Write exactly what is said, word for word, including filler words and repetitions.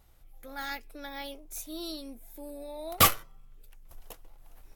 Black nineteen, fool.